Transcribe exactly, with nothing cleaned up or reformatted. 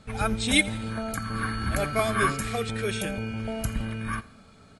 I'm cheap, and I found this couch cushion.